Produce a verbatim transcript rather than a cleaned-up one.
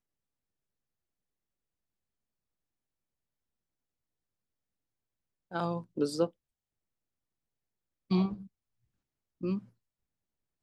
اه بالظبط. مم. مم.